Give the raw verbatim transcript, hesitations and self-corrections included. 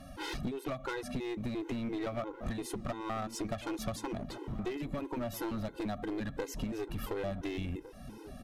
e os locais que têm melhor preço para se encaixar no seu orçamento. Desde quando começamos aqui na primeira pesquisa, que foi a de